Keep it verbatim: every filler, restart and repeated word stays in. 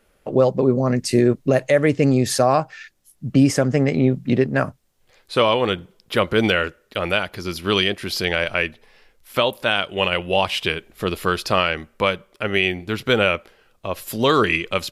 Wilt, but we wanted to let everything you saw be something that you you didn't know. So I want to jump in there on that because it's really interesting. I, I felt that when I watched it for the first time, but I mean, there's been a, a flurry of